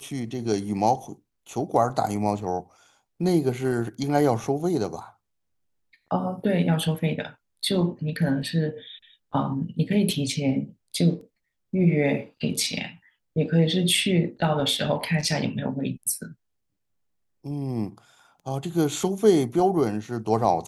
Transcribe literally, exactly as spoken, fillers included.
去这个羽毛球馆儿打羽毛球，那个是应该要收费的吧？哦，对，要收费的。就你可能是，嗯，你可以提前就预约给钱，也可以是去到的时候看一下有没有位置。嗯，啊，这个收费标准是多少